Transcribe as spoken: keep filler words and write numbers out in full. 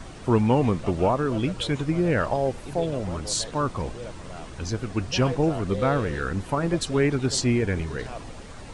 For a moment, the water leaps into the air, all foam and sparkle, as if it would jump over the barrier and find its way to the sea at any rate.